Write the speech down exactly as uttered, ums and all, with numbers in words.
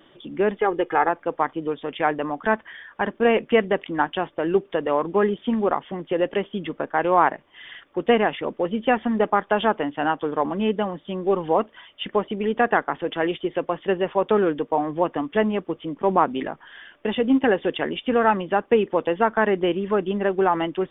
Gărzi au declarat că Partidul Social-Democrat ar pierde prin această luptă de orgolii singura funcție de prestigiu pe care o are. Puterea și opoziția sunt departajate în Senatul României de un singur vot și posibilitatea ca socialiștii să păstreze fotoliul după un vot în plen e puțin probabilă. Președintele socialiștilor a mizat pe ipoteza care derivă din regulamentul